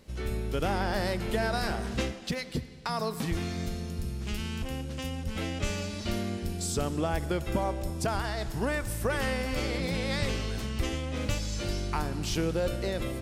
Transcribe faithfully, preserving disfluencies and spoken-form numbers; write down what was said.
that I got a kick out of you. Some like the pop type refrain. I'm sure that if